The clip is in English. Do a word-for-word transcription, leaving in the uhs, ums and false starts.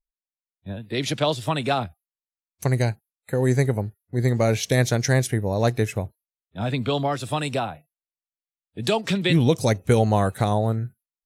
Yeah, Dave Chappelle's a funny guy. Funny guy. Carol, what do you think of him? What do you think about his stance on trans people? I like Dave Chappelle. I think Bill Maher's a funny guy. Don't convince... You look like Bill Maher, Colin.